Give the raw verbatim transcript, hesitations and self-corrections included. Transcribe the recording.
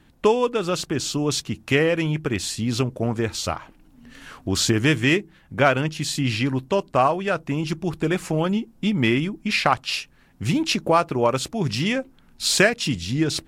todas as pessoas que querem e precisam conversar. O C V V garante sigilo total e atende por telefone, e-mail e chat, vinte e quatro horas por dia, sete dias